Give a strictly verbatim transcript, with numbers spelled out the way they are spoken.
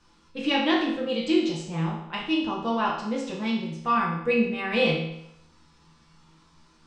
If you have nothing for me to do just now, I think I'll go out to Mister Langdon's farm and bring the mare in.